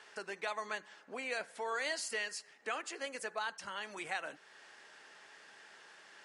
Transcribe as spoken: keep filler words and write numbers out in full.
to the government. We, uh, for instance, don't you think it's about time we had a